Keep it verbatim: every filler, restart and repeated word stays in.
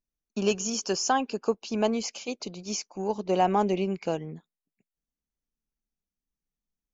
Il existe cinq copies manuscrites du discours de la main de Lincoln.